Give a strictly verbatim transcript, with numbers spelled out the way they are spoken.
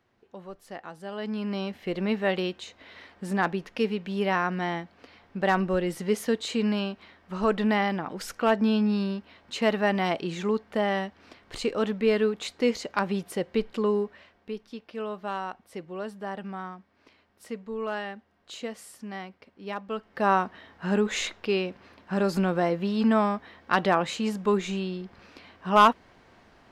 Ovoce a zeleniny firmy Velič. Z nabídky vybíráme brambory z Vysočiny, vhodné na uskladnění, červené i žluté, při odběru čtyř a více pytlů, pětikilová cibule zdarma, cibule, česnek, jablka, hrušky, hroznové víno a další zboží. Hlav